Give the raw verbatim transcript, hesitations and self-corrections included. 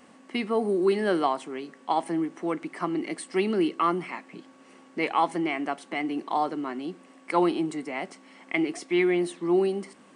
People who win the lottery often report becoming extremely unhappy. They often end up spending all the money, going into debt, and experience ruined